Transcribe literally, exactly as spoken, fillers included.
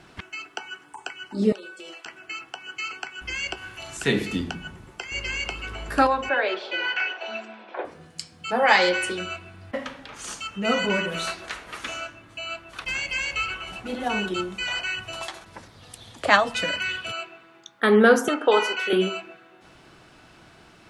Unity. Safety. Cooperation. Variety. No borders. Belonging. Culture. And most importantly,